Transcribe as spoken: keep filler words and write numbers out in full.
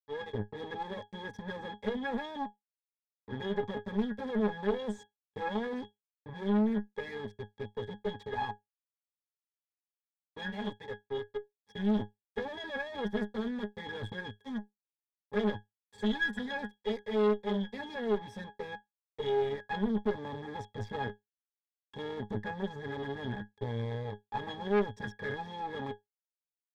Bienvenido y estudios del Elevin. El departamento de bomberos que hoy viene, pero se deposita en Chirá. Bueno, los directores. Sí, todos los bomberos están materia suelta. Bueno, señores y señores, eh, eh, el día de hoy, Vicente, eh, hay un tema muy especial que tocamos desde la mañana, que a manera de chascarrillo